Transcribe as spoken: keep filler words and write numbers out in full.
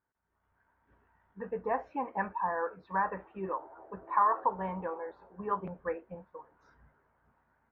The Videssian Empire is rather feudal, with powerful landowners wielding great influence.